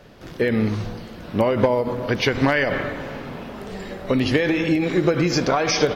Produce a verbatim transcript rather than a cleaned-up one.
im Neubau Richard Meier. Und ich werde Ihnen über diese drei Stationen